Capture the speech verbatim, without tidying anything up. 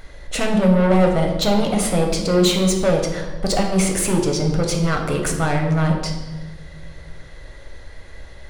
Trembling all over, Jenny essayed to do as she was bid, but only succeeded in putting out the expiring light.